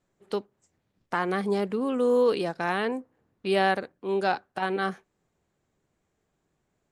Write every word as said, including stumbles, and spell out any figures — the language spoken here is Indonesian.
tutup tanahnya dulu, ya kan? Biar enggak tanah